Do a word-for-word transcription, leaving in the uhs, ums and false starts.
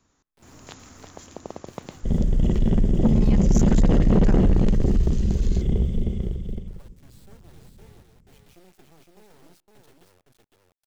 Нет, скажи, когда.